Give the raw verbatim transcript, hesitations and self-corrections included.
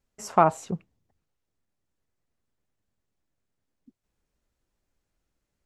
fácil.